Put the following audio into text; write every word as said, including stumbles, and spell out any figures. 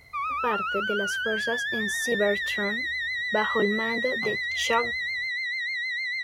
Parte de las fuerzas en Cybertron bajo el mando de Chuck.